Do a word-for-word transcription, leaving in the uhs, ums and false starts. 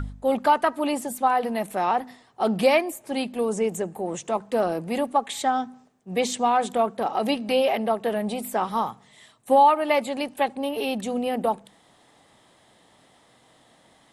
Kolkata police has filed an F I R against three close aides of Ghosh, Doctor Virupaksha Biswas, Doctor Avik Dey and Doctor Ranjit Saha, for allegedly threatening a junior doctor.